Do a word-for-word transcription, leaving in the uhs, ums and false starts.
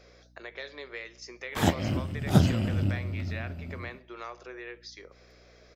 En aquest nivell s'integra qualsevol direcció que depengui jeràrquicament d'una altra direcció.